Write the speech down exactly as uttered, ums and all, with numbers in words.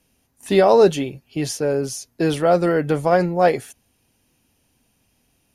Theology, he says, is rather a divine life.